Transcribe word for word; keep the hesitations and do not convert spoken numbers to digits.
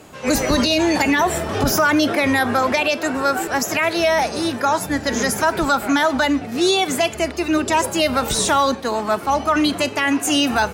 Господин Панов, посланника на България тук в Австралия и гост на тържеството в Мелбърн. Вие взехте активно участие в шоуто, в фолклорните танци, в